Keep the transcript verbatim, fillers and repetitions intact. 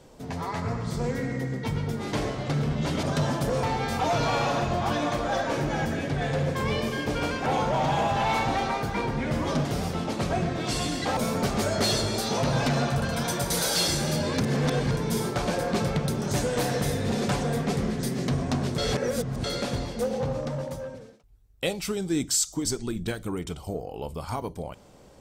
Entering the exquisitely decorated hall of the Harbor Point,